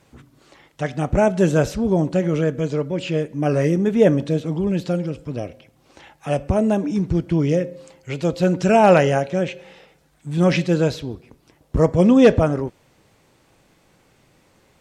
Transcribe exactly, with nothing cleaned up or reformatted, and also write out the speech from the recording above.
Tak naprawdę zasługą tego, że bezrobocie maleje, my wiemy, to jest ogólny stan gospodarki. Ale Pan nam imputuje, że to centrala jakaś wnosi te zasługi. Proponuje Pan również